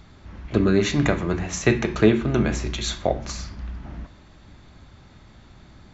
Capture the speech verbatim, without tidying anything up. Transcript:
The Malaysian government has said the claim from the message is false.